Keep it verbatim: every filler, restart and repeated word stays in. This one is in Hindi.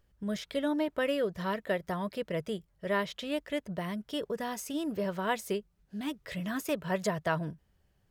मुश्किलों में पड़े उधारकर्ताओं के प्रति राष्ट्रीयकृत बैंक के उदासीन व्यवहार से मैं घृणा से भर जाता हूँ।